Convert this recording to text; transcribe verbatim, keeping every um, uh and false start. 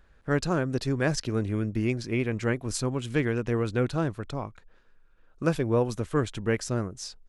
For a time, the two masculine human beings ate and drank with so much vigor that there was no time for talk. Leffingwell was the first to break silence.